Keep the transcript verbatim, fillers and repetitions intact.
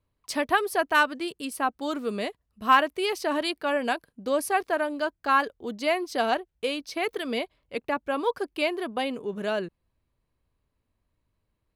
छठम शताब्दी ईसा पूर्व मे भारतीय शहरीकरणक दोसर तरङ्गक काल उज्जैन शहर एहि क्षेत्रमे एकटा प्रमुख केन्द्र बनि उभरल।